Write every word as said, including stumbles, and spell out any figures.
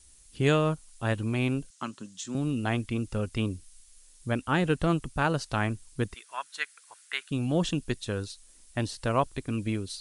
Here I remained until June nineteen thirteen, when I returned to Palestine with the object of taking motion pictures and stereopticon views.